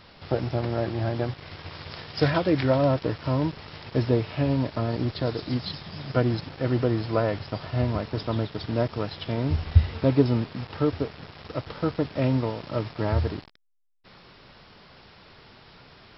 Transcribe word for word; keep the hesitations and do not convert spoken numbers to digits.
Clinton coming right behind him. So how they draw out their comb is they hang on each other, each buddy's, everybody's legs. They'll hang like this. They'll make this necklace chain. That gives them perfect, a perfect angle of gravity.